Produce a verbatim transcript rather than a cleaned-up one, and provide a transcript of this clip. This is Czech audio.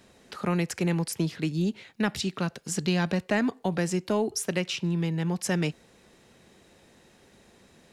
chronicky nemocných lidí, například s diabetem, obezitou, srdečními nemocemi.